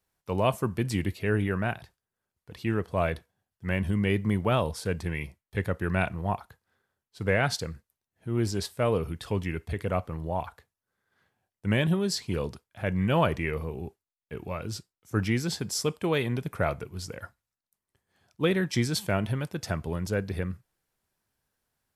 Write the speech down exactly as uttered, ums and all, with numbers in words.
The law forbids you to carry your mat." But he replied, "The man who made me well said to me, 'Pick up your mat and walk.'" So they asked him, "Who is this fellow who told you to pick it up and walk?" The man who was healed had no idea who it was, for Jesus had slipped away into the crowd that was there. Later, Jesus found him at the temple and said to him,